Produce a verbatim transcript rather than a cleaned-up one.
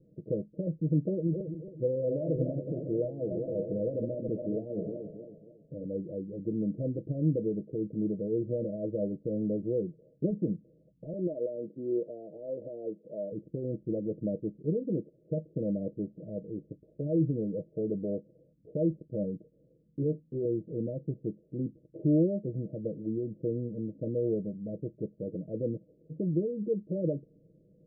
Because trust is important. There are a lot of massive liars, and a lot of massive liars. And I, I, I didn't intend to pun, but it occurred to me that there is one as I was saying those words. Listen, I am not lying to you. Uh, I have uh, experienced the Douglas mattress. It is an exceptional mattress at a surprisingly affordable price point. It is a mattress that sleeps cool. It doesn't have that weird thing in the summer where the mattress gets like an oven. It's a very good product.